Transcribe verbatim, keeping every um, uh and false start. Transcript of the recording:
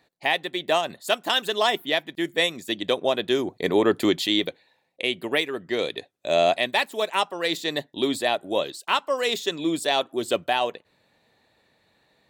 had to be done. Sometimes in life, you have to do things that you don't want to do in order to achieve a greater good. Uh, and that's what Operation Lose Out was. Operation Lose Out was about